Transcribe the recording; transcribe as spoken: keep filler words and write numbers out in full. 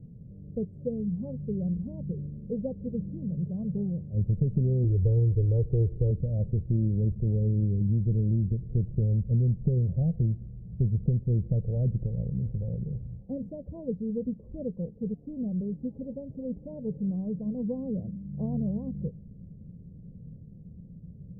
But staying healthy and happy is up to the humans on board. In particular, your bones and muscles start to atrophy, waste away, or use it or lose it kicks in. And then staying happy is essentially psychological elements of all of this. And psychology will be critical to the crew members who could eventually travel to Mars on Orion, on or after